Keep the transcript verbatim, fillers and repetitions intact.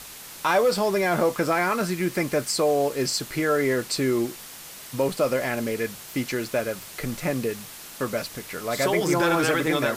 I was holding out hope because I honestly do think that Soul is superior to most other animated features that have contended for Best Picture. Like, Soul's I think the only ones everything on that